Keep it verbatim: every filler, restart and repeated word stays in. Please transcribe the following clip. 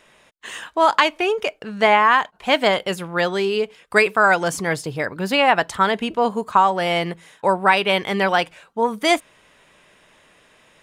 Well, I think that pivot is really great for our listeners to hear because we have a ton of people who call in or write in and they're like, well, this